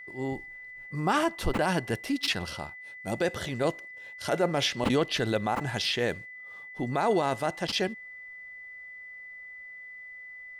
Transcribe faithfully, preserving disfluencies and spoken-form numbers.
הוא מה התודעה הדתית שלך? מהרבה בחינות, אחד המשמעויות של למען השם, הוא מהו אהבת השם?